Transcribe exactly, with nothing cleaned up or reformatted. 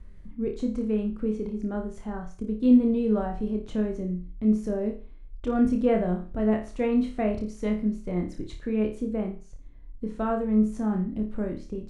Richard Devine quitted his mother's house to begin the new life he had chosen, and so, drawn together by that strange fate of circumstance which creates events, the father and son approached each